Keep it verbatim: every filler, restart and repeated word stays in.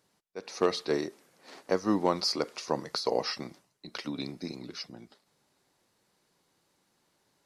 That first day everyone slept from exhaustion, including the Englishman.